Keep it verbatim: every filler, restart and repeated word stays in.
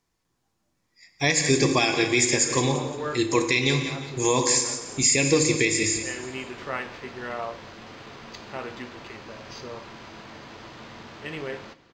Ha escrito para revistas como El Porteño, Vox y Cerdos y Peces. And we need to try and figure out how to duplicate that. So, anyway.